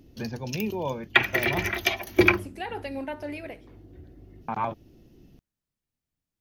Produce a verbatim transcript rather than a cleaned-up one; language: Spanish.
¿Piensa conmigo o está de más? Sí, claro, tengo un rato libre. Ah,